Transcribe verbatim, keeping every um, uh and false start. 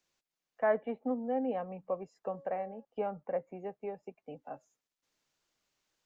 Kaj ĝis nun neniam mi povis kompreni, kion precize tio signifas.